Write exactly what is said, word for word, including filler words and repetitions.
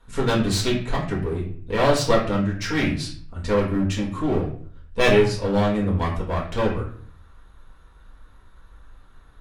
For them to sleep comfortably, they all slept under trees until it grew too cool, that is, along in the month of October.